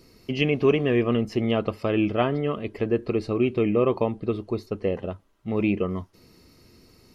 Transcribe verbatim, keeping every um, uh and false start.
I genitori mi avevano insegnato a fare il ragno e credettero esaurito il loro compito su questa terra: morirono.